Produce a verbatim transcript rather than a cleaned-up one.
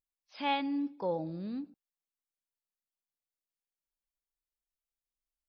千拱